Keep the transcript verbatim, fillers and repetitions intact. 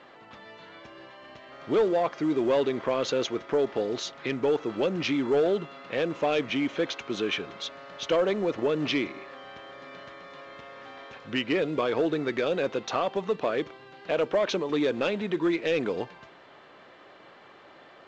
We'll walk through the welding process with ProPulse in both the one G rolled and five G fixed positions, starting with one G. Begin by holding the gun at the top of the pipe at approximately a ninety degree angle